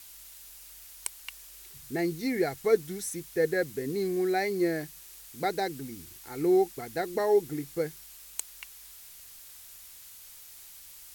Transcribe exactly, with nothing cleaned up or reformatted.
Nigeria ƒe du si te ɖe Benin ŋu lae nye Gbadagli alo Gbadagbawo gliƒe.